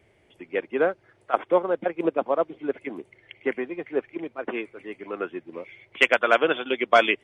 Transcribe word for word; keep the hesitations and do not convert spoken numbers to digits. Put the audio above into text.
στην Κέρκυρα, ταυτόχρονα υπάρχει και μεταφορά του στη Λευκήμη. Και επειδή και στη Λευκήμη υπάρχει το συγκεκριμένο ζήτημα, και καταλαβαίνω, σας λέω και πάλι,